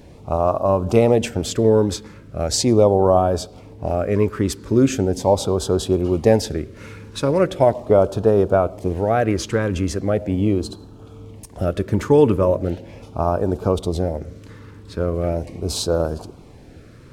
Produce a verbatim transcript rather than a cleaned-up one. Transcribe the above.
uh, of damage from storms, uh, sea level rise, uh, and increased pollution that's also associated with density. So I want to talk uh, today about the variety of strategies that might be used uh, to control development uh, in the coastal zone. So uh, this uh,